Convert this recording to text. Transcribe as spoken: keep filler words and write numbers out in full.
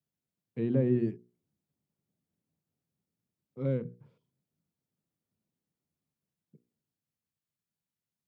Et là, il ouais.